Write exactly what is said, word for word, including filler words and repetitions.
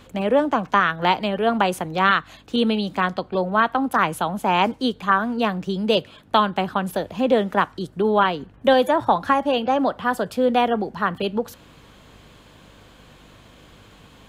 ในเรื่องต่างๆและในเรื่องใบสัญญาที่ไม่มีการตกลงว่าต้องจ่าย สองแสน อีกทั้งยังทิ้งเด็กตอนไปคอนเสิร์ตให้เดินกลับอีกด้วยโดยเจ้าของค่ายเพลงได้หมดท่าสดชื่นได้ระบุผ่าน Facebook